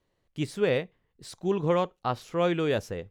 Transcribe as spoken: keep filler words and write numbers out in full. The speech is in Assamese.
কিছুৱে স্কুলঘৰত আশ্ৰয় লৈ আছে